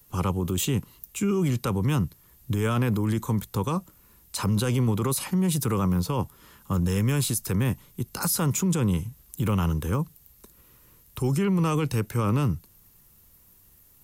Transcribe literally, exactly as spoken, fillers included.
바라보듯이 쭉 읽다 보면 뇌 안의 논리 컴퓨터가 잠자기 모드로 살며시 들어가면서 내면 시스템에 이 따스한 충전이 일어나는데요. 독일 문학을 대표하는